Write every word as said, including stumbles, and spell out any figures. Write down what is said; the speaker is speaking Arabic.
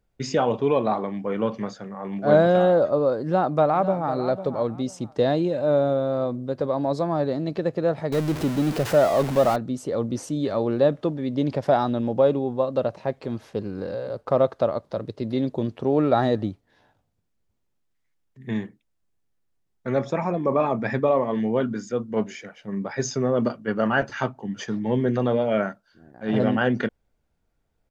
بي سي على طول ولا على موبايلات مثلا على الموبايل بتاعك؟ أه آه، لا بلعبها على اللابتوب او البي سي بتاعي. أه بتبقى معظمها لان كده كده الحاجات دي بتديني كفاءة اكبر على البي سي او البي سي او اللابتوب، بيديني كفاءة عن الموبايل، وبقدر اتحكم في الكاركتر اكتر، بتديني كنترول عالي. مم. انا بصراحه لما بلعب بحب العب على الموبايل بالذات ببجي، عشان بحس ان انا ب- بيبقى معايا تحكم، مش المهم ان انا بقى يبقى معايا امكانيات